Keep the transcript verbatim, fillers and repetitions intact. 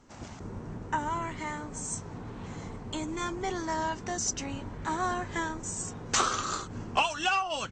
Our house in the middle of the street. Our house. Oh, Lord!